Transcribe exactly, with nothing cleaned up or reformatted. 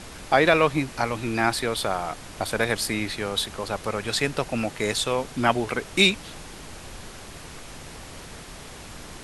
a ir a los, gim- a los gimnasios a, a hacer ejercicios y cosas, pero yo siento como que eso me aburre. Y